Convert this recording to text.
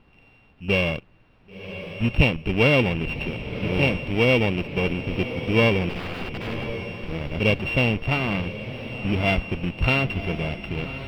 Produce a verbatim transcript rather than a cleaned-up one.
that you can't dwell on this chip. You can't dwell on this button, because if you dwell on it, but at the same time, you have to be conscious of that chip.